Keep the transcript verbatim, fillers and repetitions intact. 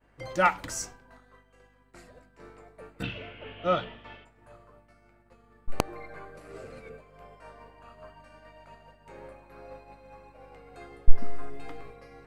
Ducks. Ugh.